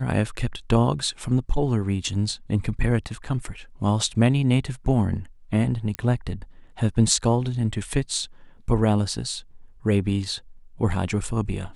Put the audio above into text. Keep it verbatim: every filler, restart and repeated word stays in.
I have kept dogs from the polar regions in comparative comfort, whilst many native-born and neglected have been scalded into fits, paralysis, rabies, or hydrophobia.